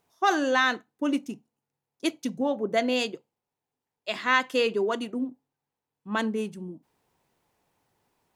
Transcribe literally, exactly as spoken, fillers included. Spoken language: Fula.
hollan politique ƴetti goobu daneejo e haakeejo waɗi ɗum mandeeji mum.